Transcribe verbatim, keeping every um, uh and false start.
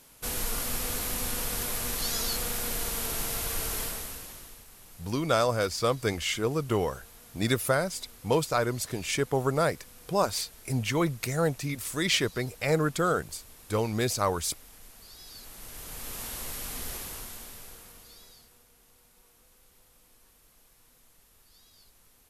Blue Nile has something she'll adore. Need it fast? Most items can ship overnight. Plus, enjoy guaranteed free shipping and returns. Don't miss our... Sp-